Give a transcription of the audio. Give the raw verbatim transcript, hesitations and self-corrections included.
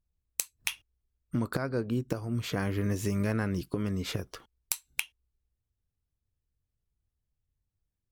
mukaaga gaitaho mushanju nizingana na ikumi n'ishatu.